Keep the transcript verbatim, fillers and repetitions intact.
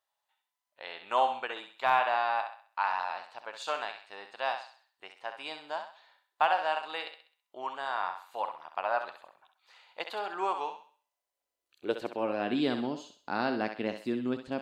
eh, nombre y cara a esta persona que esté detrás de esta tienda para darle una forma, para darle forma. Esto luego lo extrapolaríamos a la creación nuestra